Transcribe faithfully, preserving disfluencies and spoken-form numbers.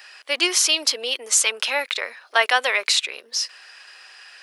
They do seem to meet in the same character, like other extremes.